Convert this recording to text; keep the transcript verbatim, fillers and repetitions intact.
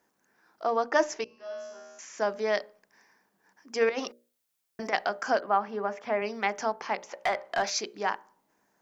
A worker's fingers were severed during that occurred while he was carrying metal pipes at a shipyard.